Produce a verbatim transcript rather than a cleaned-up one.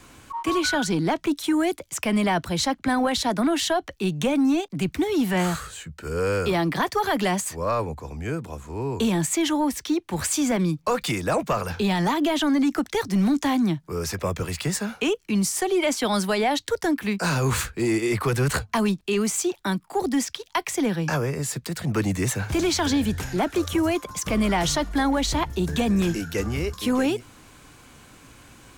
Téléchargez l'appli Kiouet, scannez-la après chaque plein ou achat dans nos shops et gagnez des pneus hiver. Oh, super. Et un grattoir à glace. Waouh, encore mieux, bravo. Et un séjour au ski pour six amis. Ok, là on parle. Et un largage en hélicoptère d'une montagne. Euh, c'est pas un peu risqué ça? Et une solide assurance voyage tout inclus. Ah ouf, et, et quoi d'autre? Ah oui, et aussi un cours de ski accéléré. Ah ouais, c'est peut-être une bonne idée ça. Téléchargez vite l'appli Kiouet, scannez-la à chaque plein ou achat et gagnez. Et gagnez. Kiouet.